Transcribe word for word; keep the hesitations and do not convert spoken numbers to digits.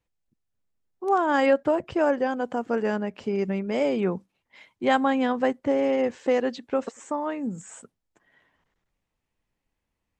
Uai, eu tô aqui olhando, eu tava olhando aqui no e-mail e amanhã vai ter feira de profissões.